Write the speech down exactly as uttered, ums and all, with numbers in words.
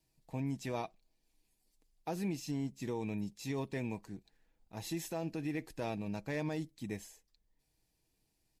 こんにちは。安住紳一郎の日曜天国、アシスタントディレクターの中山一輝です。